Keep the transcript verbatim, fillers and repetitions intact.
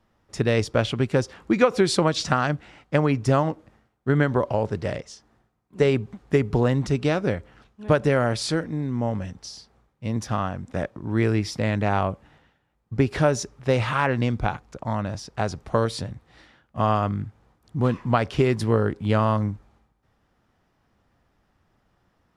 today special because we go through so much time and we don't remember all the days. They they blend together. Right. But there are certain moments in time that really stand out because they had an impact on us as a person. Um, when my kids were young,